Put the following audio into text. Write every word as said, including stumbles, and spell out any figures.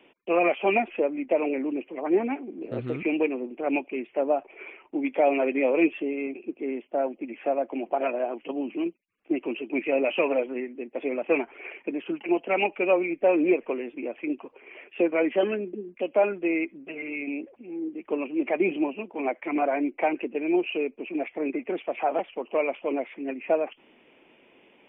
Todas las zonas se habilitaron el lunes por la mañana, a excepción, uh-huh. bueno, de un tramo que estaba ubicado en la avenida Orense, que está utilizada como parada de autobús, ¿no?, en consecuencia de las obras de, del paseo de la zona. En ese último tramo quedó habilitado el miércoles, día cinco. Se realizaron un total de, de, de con los mecanismos, ¿no?, con la cámara en C A N que tenemos, eh, pues unas treinta y tres pasadas por todas las zonas señalizadas